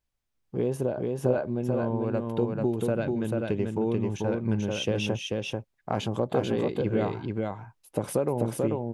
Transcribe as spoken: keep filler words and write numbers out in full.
ويسرق سرق سرق منه منه لابتوب، وسرق لابتوب، منه وسرق منه تليفون، وسرق تليفون، منه وسرق منه الشاشة الشاشة عشان خاطر عشان خاطر يبيعها. يبيعها. استخسرهم فيه. استخسرهم